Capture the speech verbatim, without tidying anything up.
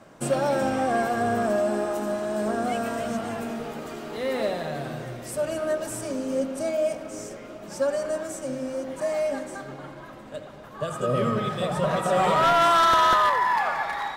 Yeah. Sonny, let me see you dance. Sonny, let me see you dance. That, that's the oh. new remix of the song.